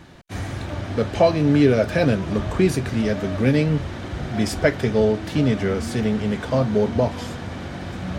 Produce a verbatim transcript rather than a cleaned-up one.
The Pogging Meter attendant looked quizzically at the grinning, bespectacled teenager sitting in a cardboard box.